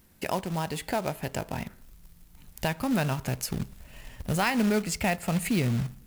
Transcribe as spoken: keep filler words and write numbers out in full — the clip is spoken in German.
automatisch Körperfett dabei. Da kommen wir noch dazu. Das ist eine Möglichkeit von vielen.